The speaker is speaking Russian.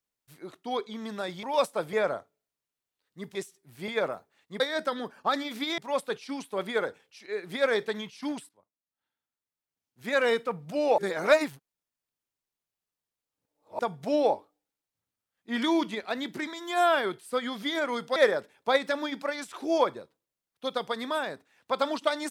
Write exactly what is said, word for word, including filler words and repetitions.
кто именно есть. Просто вера. Не есть вера. Не поэтому они верят, просто чувство веры. Вера это не чувство. Вера это Бог. Рейв. Это Бог. И люди, они применяют свою веру и верят. Поэтому и происходят. Кто-то понимает? Потому что они